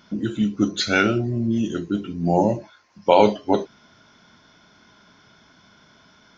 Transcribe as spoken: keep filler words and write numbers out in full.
If you could tell me a bit more about what